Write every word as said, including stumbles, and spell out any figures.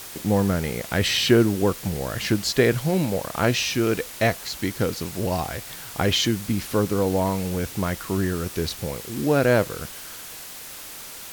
more money. I should work more. I should stay at home more. I should X because of Y. I should be further along with my career at this point. Whatever.